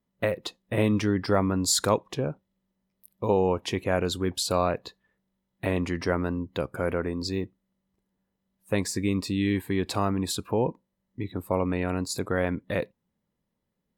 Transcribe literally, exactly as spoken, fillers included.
at Andrew Drummond Sculpture, or check out his website andrew drummond dot co dot n z. Thanks again to you for your time and your support. You can follow me on Instagram at